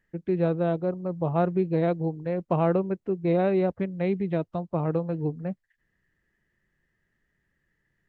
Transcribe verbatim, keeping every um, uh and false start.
इतनी ज्यादा, अगर मैं बाहर भी गया घूमने पहाड़ों में तो गया, या फिर नहीं भी जाता हूँ पहाड़ों में घूमने।